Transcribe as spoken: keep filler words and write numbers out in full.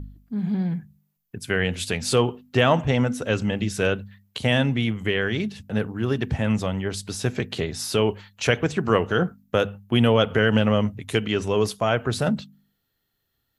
Mm-hmm. It's very interesting. So down payments, as Mindy said, can be varied, and it really depends on your specific case. So check with your broker, but we know at bare minimum, it could be as low as five percent.